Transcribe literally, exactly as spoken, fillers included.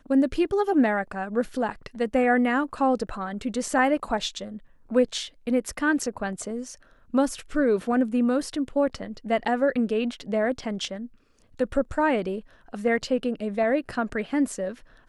When the people of America reflect that they are now called upon to decide a question which, in its consequences, must prove one of the most important that ever engaged their attention, the propriety of their taking a very comprehensive,